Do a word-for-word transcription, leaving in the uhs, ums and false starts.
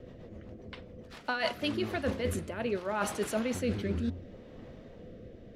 Uh, thank you for the bits, Daddy Ross. Did somebody say drinking?